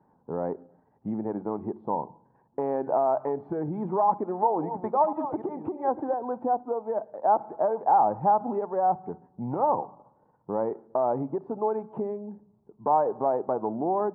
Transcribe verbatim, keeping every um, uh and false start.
all right? He even had his own hit song. And uh, and so he's rocking and rolling. You can think, oh, he just became king after that, lived happily, after, uh, happily ever after. No, right? Uh, he gets anointed king by, by, by the Lord.